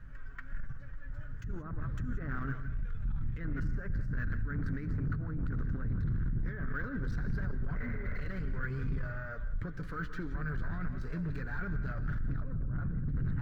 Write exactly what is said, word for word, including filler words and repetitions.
Two up, up, two down in the sixth, and it brings Mason Coyne to the plate. Yeah, really, besides that one inning where he uh, put the first two runners on and was able to get out of it, though, Albert Bradley has been